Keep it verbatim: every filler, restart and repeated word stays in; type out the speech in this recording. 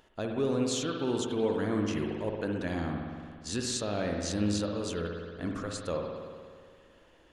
I will in circles go around you, up and down, this side, zim za uzzer, and presto.